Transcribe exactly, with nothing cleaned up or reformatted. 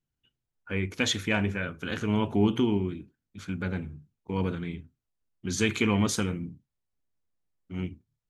هيكتشف يعني في, في الاخر ان هو قوته في البدني، قوة بدنية، مش زي كيلو مثلا. مم.